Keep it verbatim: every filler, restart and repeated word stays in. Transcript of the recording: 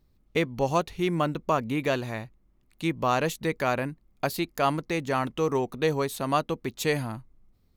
ਇਹ ਬਹੁਤ ਹੀ ਮੰਦਭਾਗੀ ਗੱਲ ਹੈ ਕਿ ਬਾਰਸ਼ ਦੇ ਕਾਰਨ ਅਸੀਂ ਕੰਮ 'ਤੇ ਜਾਣ ਤੋਂ ਰੋਕਦੇ ਹੋਏ ਸਮਾਂ ਤੋਂ ਪਿੱਛੇ ਹਾਂ।